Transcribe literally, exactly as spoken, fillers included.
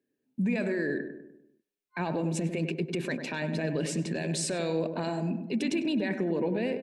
the other albums, I think at different times I listened to them. So um, it did take me back a little bit